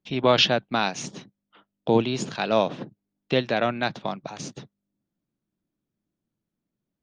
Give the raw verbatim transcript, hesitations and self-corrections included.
کی باشد مست، قولیست خلاف، دل در آن نتوان بست.